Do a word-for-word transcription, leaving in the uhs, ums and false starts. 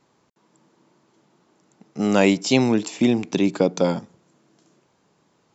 найти мультфильм три кота